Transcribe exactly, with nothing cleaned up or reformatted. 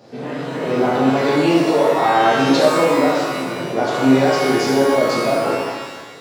El acompañamiento a dichas rondas, las comunidades que deciden participar